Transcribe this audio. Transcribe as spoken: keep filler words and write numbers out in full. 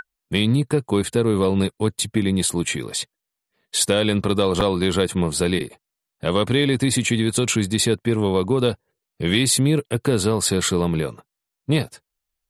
И никакой второй волны оттепели не случилось. Сталин продолжал лежать в мавзолее. А в апреле тысяча девятьсот шестьдесят первого года весь мир оказался ошеломлен. Нет,